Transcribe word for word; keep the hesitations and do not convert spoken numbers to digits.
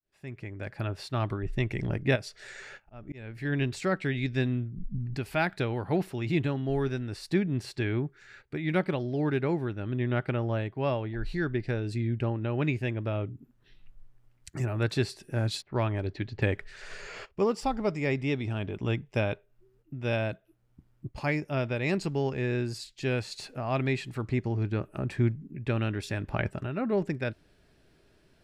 thinking, that kind of snobbery thinking. Like, yes, uh, you know, if you're an instructor, you then de facto, or hopefully, you know more than the students do, but you're not going to lord it over them, and you're not going to like, well, you're here because you don't know anything about, you know, that's just uh, just the wrong attitude to take. But let's talk about the idea behind it, like that that Py, uh, that Ansible is just automation for people who don't who don't understand Python. And I don't think that